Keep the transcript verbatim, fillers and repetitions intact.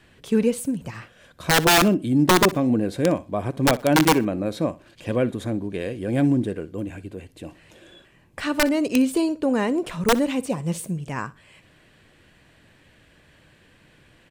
기울였습니다. 카보는 인도도 방문해서요. 마하트마 간디를 만나서 개발도상국의 영향 문제를 논의하기도 했죠. 카보는 일생 동안 결혼을 하지 않았습니다.